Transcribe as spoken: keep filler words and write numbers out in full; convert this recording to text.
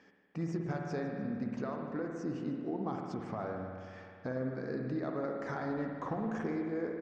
Diese Patienten, die glauben plötzlich in Ohnmacht zu fallen, ähm, die aber keine konkrete